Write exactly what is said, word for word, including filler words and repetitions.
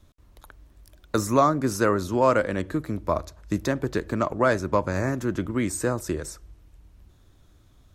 As long as there is water in a cooking pot, the temperature cannot rise above one hundred degrees Celsius.